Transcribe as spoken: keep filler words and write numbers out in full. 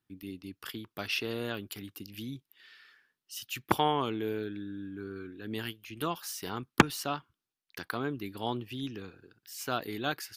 des, des prix pas chers, une qualité de vie. Si tu prends le- le- l'Amérique du Nord, c'est un peu ça. Tu as quand même des grandes villes, euh, ça et là, que ce